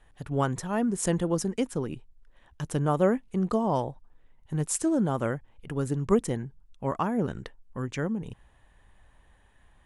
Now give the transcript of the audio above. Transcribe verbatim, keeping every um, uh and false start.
At one time, the center was in Italy, at another in Gaul, and at still another it was in Britain or Ireland or Germany.